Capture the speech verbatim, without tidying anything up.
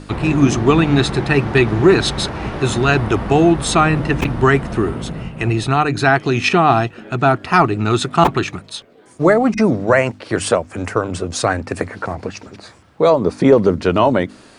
He whose willingness to take big risks has led to bold scientific breakthroughs, and he's not exactly shy about touting those accomplishments. Where would you rank yourself in terms of scientific accomplishments? Well, in the field of genomics,